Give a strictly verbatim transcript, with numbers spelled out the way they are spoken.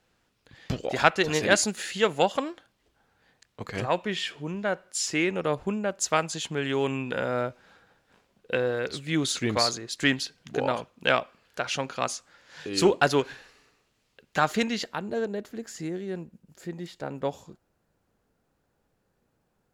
Boah, die hatte in den ersten vier Wochen, okay. glaube ich, hundertzehn oder hundertzwanzig Millionen äh, äh, Views Streams. quasi, Streams. Boah. Genau, ja, das ist schon krass. Ey. So, also, da finde ich andere Netflix-Serien, finde ich dann doch